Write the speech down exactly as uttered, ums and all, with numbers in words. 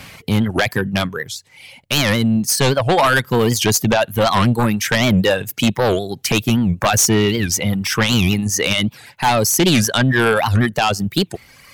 in record numbers. And so the whole article is just about the ongoing trend of people taking buses and trains and how cities under one hundred thousand people